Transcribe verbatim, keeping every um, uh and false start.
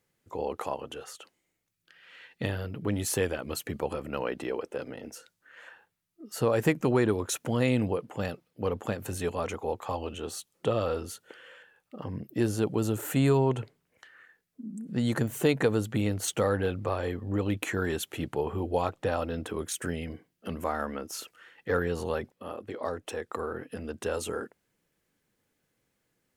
ecologist. And when you say that, most people have no idea what that means. So I think the way to explain what plant, what a plant physiological ecologist does um, is it was a field that you can think of as being started by really curious people who walked out into extreme environments, areas like uh, the Arctic or in the desert,